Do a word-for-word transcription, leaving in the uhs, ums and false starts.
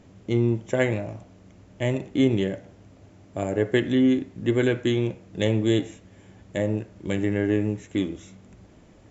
in China and India are rapidly developing language and engineering skills